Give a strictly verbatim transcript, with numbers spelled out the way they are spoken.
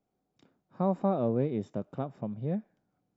how far away is The Club from here